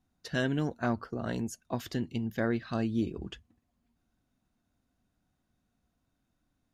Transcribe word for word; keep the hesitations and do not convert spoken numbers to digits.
Terminal alkalines often in very high yield.